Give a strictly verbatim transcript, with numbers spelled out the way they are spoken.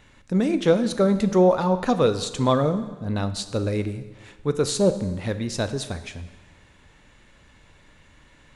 "The Major is going to draw our covers tomorrow," announced the lady, with a certain heavy satisfaction.